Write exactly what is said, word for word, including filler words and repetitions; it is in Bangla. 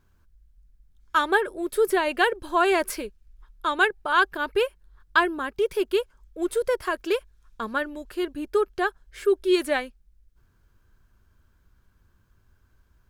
আমার উঁচু জায়গার ভয় আছে। আমার পা কাঁপে আর মাটি থেকে উঁচুতে থাকলে আমার মুখের ভিতরটা শুকিয়ে যায়।